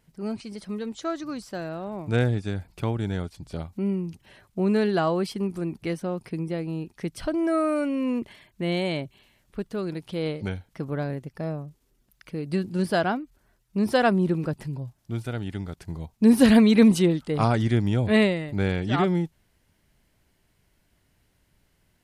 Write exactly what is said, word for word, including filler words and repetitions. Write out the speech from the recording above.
동영 씨 이제 점점 추워지고 있어요. 네, 이제 겨울이네요, 진짜. 음, 오늘 나오신 분께서 굉장히 그 첫눈에 보통 이렇게 네. 그 뭐라 그래야 될까요? 그 눈, 눈사람? 눈사람 이름 같은 거. 눈사람 이름 같은 거. 눈사람 이름 지을 때. 아, 이름이요? 네. 네, 이름이